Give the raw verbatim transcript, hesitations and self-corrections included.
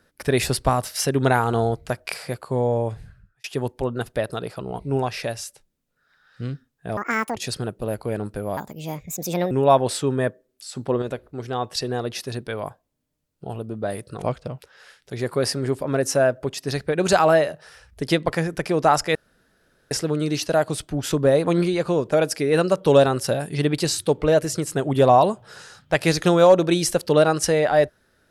který šel spát v sedm ráno, tak jako ještě odpoledne v pět nadýchal nula šest. Hmm? Jo. A to... Protože jsme nepili jako jenom piva. No, takže myslím si, že nula osm je, jsou podle mě tak možná tři, ne, ale čtyři piva. Mohly by být, no. Fakt, jo. Takže jako jestli můžou v Americe po čtyřech pivech. Dobře, ale teď je pak taky otázka, jestli oni když teda jako způsobí, oni jako teoreticky, je tam ta tolerance, že kdyby tě stopli a ty jsi nic neudělal, tak je řeknou, jo, dobrý, jste v toleranci a je